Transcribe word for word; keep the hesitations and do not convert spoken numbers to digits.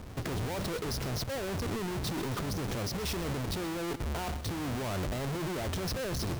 Because water is transparent, we need to increase the transmission of the material up to one. And here we are, transparency.